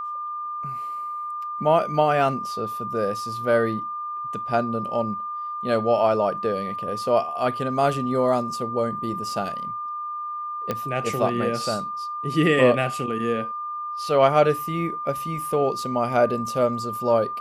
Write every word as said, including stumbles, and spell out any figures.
my my answer for this is very dependent on, you know, what I like doing. Okay, so I, I can imagine your answer won't be the same. If, naturally, if that makes yes. sense. Yeah, but, naturally, yeah. So I had a few a few thoughts in my head in terms of like